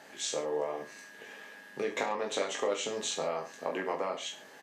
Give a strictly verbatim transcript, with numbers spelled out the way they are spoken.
So uh, leave comments, ask questions. Uh, I'll do my best.